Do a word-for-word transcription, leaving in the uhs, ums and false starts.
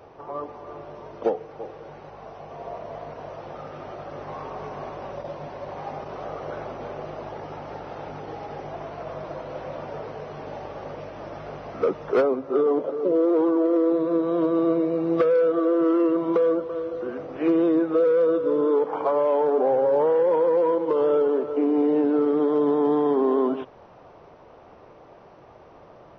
Go. لتدخلن المسجد الحرام إن